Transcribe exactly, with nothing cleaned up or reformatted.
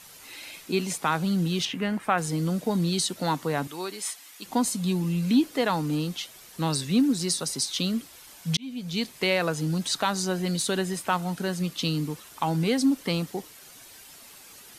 Ele estava em Michigan fazendo um comício com apoiadores e conseguiu literalmente, nós vimos isso assistindo, dividir telas. Em muitos casos as emissoras estavam transmitindo ao mesmo tempo